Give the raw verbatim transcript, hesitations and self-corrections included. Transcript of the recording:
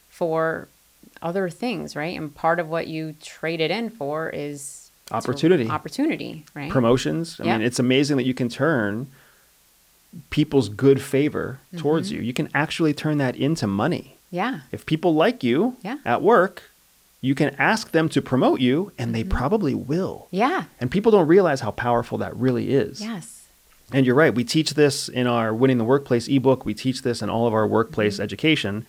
for other things, right? And part of what you trade it in for is opportunity, opportunity, right? Promotions. I yep. mean, it's amazing that you can turn people's good favor towards mm-hmm. you. You can actually turn that into money. Yeah. If people like you yeah. at work, you can ask them to promote you, and they mm-hmm. probably will. Yeah. And people don't realize how powerful that really is. Yes. And you're right. We teach this in our Winning the Workplace ebook. We teach this in all of our workplace mm-hmm. education.